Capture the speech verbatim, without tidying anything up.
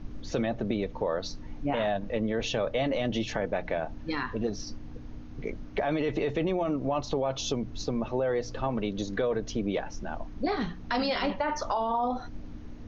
Samantha Bee, of course, yeah. and, and your show, and Angie Tribeca. Yeah. It is, I mean, if, if anyone wants to watch some, some hilarious comedy, just go to T B S now. Yeah. I mean, I, that's all